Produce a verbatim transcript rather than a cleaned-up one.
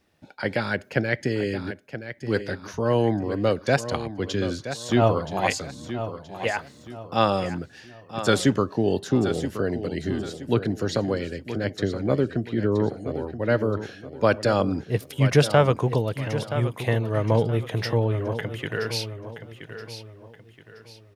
I got connected, I got connected with a Chrome remote desktop, which is super oh, awesome. Super oh, awesome. Yeah. Um, yeah. It's a super cool tool super for anybody cool who's looking for some way to connect to another computer or whatever. But um, if you but, just have a Google account, you can remotely control your computers.